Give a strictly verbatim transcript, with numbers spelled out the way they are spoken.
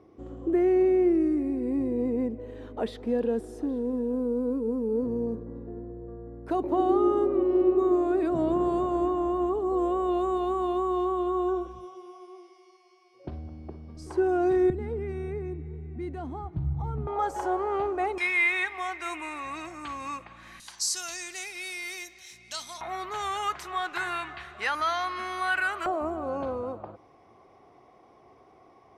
değil, aşk yarası kapanmıyor. Söyleyin bir daha anmasın benim adımı. Söyleyin daha unutmadım yalanlarını.